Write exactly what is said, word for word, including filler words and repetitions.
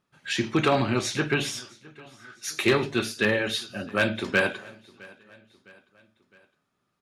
She put on her slippers, scaled the stairs, and went to bed.